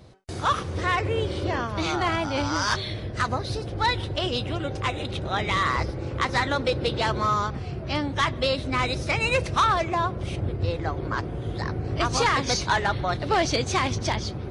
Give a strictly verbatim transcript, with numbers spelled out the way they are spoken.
Oh, پریشان بله حواست باشه جلوتر چال است. از الان بهت بگم ها انقدر بهش نرسن اینه تالاب شده. لامت دوزم حواست به تالاب باشه. باشه چشم چشم.